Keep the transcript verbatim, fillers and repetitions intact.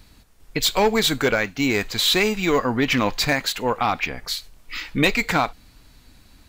It's always a good idea to save your original text or objects. Make a copy